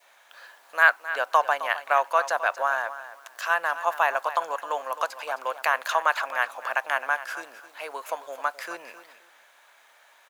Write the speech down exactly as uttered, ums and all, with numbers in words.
นะเดี๋ยวต่อไปเนี่ยเราก็จะแบบว่าค่าน้ำค่าไฟเราก็ต้องลดลงเราก็จะพยายามลดการเข้ามาทำงานของพนักงานมากขึ้นให้ work from home มากขึ้น